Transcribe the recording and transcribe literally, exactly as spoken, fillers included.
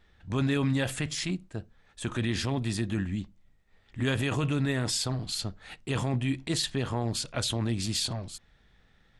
Bone omnia fecit, ce que les gens disaient de lui, lui avait redonné un sens et rendu espérance à son existence.